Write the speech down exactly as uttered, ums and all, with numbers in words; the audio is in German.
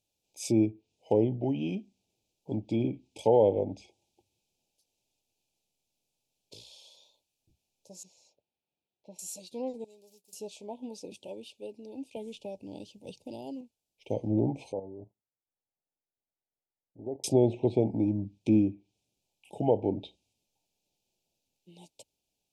C. Heulboje und D. Trauerrand. Das ist, das ist echt unangenehm, dass ich das jetzt schon machen muss. Aber ich glaube, ich werde eine Umfrage starten, weil ich habe echt keine Ahnung. Starten wir eine Umfrage. sechsundneunzig Prozent nehmen B. Kummerbund. Na,